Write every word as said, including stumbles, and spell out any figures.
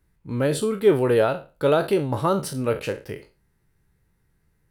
मैसूर के वोडेयार कला के महान संरक्षक थे।